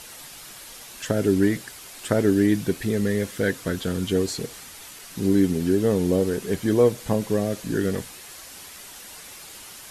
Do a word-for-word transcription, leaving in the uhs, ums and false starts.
Try to read, try to read The P M A Effect by John Joseph. Believe me, you're going to love it. If you love punk rock, you're going to